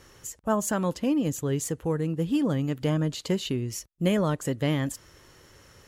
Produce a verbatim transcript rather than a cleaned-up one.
while simultaneously supporting the healing of damaged tissues. Nalox Advanced